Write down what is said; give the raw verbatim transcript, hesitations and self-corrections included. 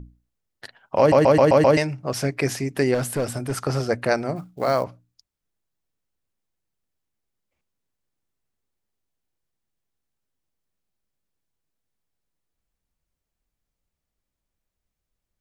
Oye, oye, oye, oye, o sea que sí te llevaste bastantes cosas de acá, ¿no? Wow.